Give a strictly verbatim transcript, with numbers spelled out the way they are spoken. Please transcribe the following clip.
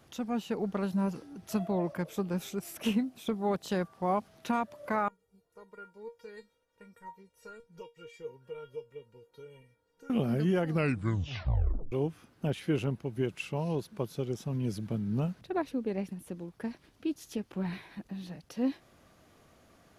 Trzeba się ubrać na cebulkę przede wszystkim, żeby było ciepło. Czapka, dobre buty, rękawice. Dobrze się ubrać, dobre buty. Tyle i jak najwięcej. Na świeżym powietrzu spacery są niezbędne. Trzeba się ubierać na cebulkę, pić ciepłe rzeczy.